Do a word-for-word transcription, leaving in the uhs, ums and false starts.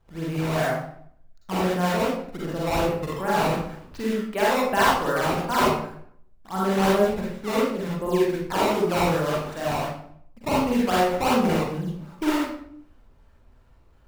through the air. On the night, it is allowed the ground to gallop backward on the power. On the night, it floats in a boat without the water of sail, accompanied by a fun woman who